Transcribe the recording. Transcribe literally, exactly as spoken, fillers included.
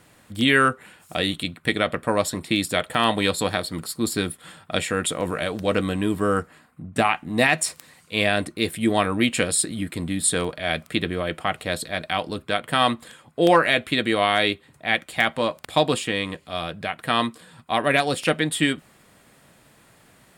gear. Uh, you can pick it up at pro wrestling tees dot com. We also have some exclusive uh, shirts over at what a maneuver dot net. And if you want to reach us, you can do so at P W I podcast at outlook dot com or at P W I at kappa publishing dot com. Uh, right now, let's jump into